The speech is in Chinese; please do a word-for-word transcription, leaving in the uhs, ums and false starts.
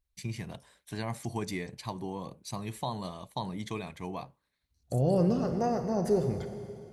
清闲的，再加上复活节，差不多相当于放了放了一周两周吧。哦，那那那这个很